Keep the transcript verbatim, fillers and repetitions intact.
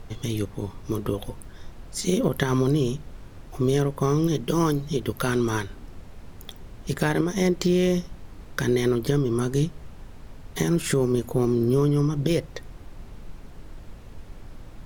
me yubo moduko. Si otamo ni omiro kong e dony e dukan man. I kare ma en tie ka neno jami magi, en show mi kom nyonyo mabet.